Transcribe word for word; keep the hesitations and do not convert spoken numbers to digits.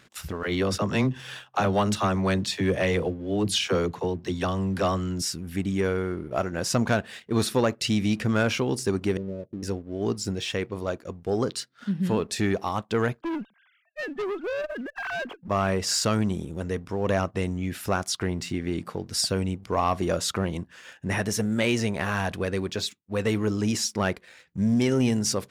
three or something, I one time went to a awards show called the Young Guns Video, I don't know, some kind of, it was for like T V commercials. They were giving out these awards in the shape of like a bullet mm-hmm. for to art directors. By Sony when they brought out their new flat screen T V called the Sony Bravia screen, and they had this amazing ad where they would just where they released like millions of